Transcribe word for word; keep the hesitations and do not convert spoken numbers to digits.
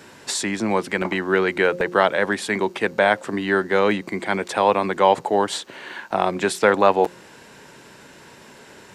season was going to be really good. They brought every single kid back from a year ago. You can kind of tell it on the golf course, um, just their level